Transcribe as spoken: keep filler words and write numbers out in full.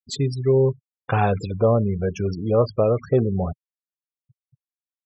چیز رو قدردانی و جزئیات برات خیلی مهمه.